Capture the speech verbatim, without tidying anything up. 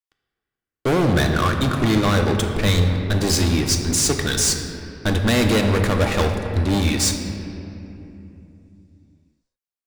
All men are equally liable to pain and disease and sickness, and may again recover health and ease.